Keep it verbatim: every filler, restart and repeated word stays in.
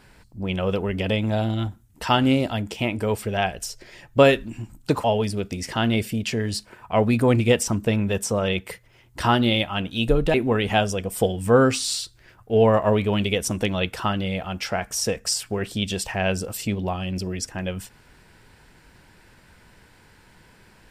we know that we're getting uh, Kanye. I can't go for that. But the always with these Kanye features, are we going to get something that's like Kanye on Ego Death, where he has like a full verse? Or are we going to get something like Kanye on track six, where he just has a few lines where he's kind of...